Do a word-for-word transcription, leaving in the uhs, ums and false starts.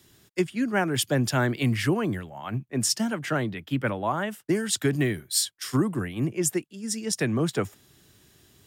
If you'd rather spend time enjoying your lawn instead of trying to keep it alive, there's good news. TruGreen is the easiest and most affordable